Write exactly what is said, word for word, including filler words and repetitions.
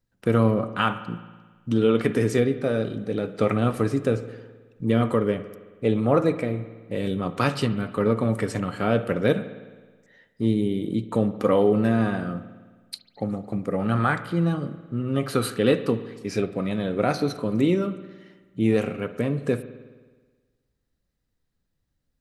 Pero, ah, lo que te decía ahorita de de la tornada de fuercitas, ya me acordé. El Mordecai, el mapache, me acuerdo como que se enojaba de perder y, y compró una, como compró una máquina, un exoesqueleto y se lo ponía en el brazo escondido y de repente